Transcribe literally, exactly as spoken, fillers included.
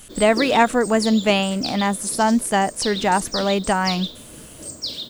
But every effort was in vain, and as the sun set, Sir Jasper lay dying.